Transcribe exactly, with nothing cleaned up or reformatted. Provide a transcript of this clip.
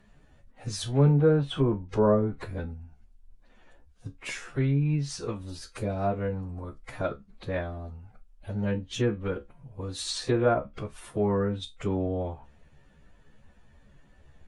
His windows were broken. The trees of his garden were cut down, and a gibbet was set up before his door.